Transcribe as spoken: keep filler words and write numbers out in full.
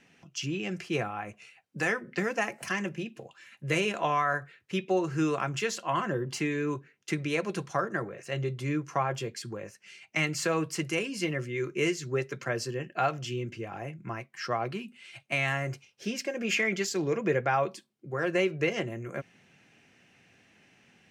G M P I, they're they're that kind of people. They are people who I'm just honored to to be able to partner with and to do projects with. And so today's interview is with the president of G M P I, Mike Schrage, and he's going to be sharing just a little bit about where they've been and